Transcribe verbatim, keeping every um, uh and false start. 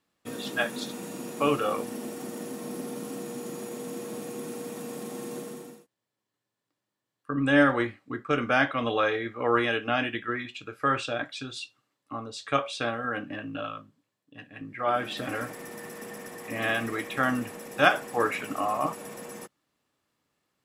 in this next photo. From there, we, we put him back on the lathe, oriented ninety degrees to the first axis on this cup center and, and, uh, and, and drive center. And we turned that portion off.